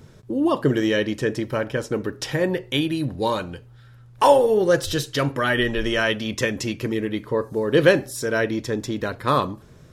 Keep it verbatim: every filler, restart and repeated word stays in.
Welcome to the I D ten T podcast number ten eighty-one. Oh, let's just jump right into the I D ten T Community Corkboard events at I D ten T dot com.